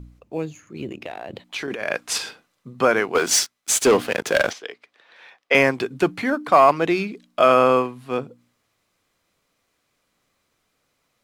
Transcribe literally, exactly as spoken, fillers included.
was really good. True that, but it was still fantastic. And the pure comedy of